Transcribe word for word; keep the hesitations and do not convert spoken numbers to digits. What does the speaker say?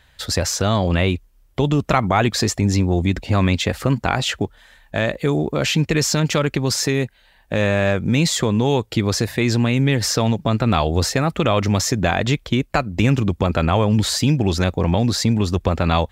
associação, né, e todo o trabalho que vocês têm desenvolvido, que realmente é fantástico. É, eu acho interessante a hora que você é, mencionou que você fez uma imersão no Pantanal. Você é natural de uma cidade que está dentro do Pantanal, é um dos símbolos, né, Corumbá, um dos símbolos do Pantanal